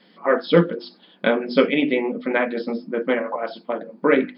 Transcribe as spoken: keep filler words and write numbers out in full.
hard surface. Um, so anything from that distance that's made out of glass is probably going to break.